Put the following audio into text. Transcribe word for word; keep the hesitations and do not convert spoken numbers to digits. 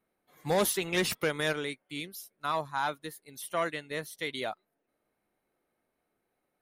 Most English Premier League teams now have this installed in their stadia.